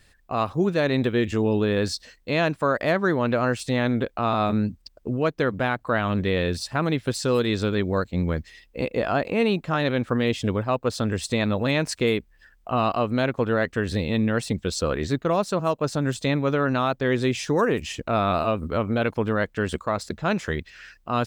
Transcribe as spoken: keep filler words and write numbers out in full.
uh, who that individual is, and for everyone to understand um, what their background is, how many facilities are they working with, uh, any kind of information that would help us understand the landscape uh, of medical directors in nursing facilities. It could also help us understand whether or not there is a shortage uh, of, of medical directors across the country. Uh,